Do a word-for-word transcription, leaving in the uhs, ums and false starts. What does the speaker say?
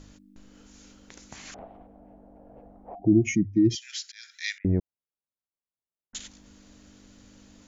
Включи песню Стэн Эминема.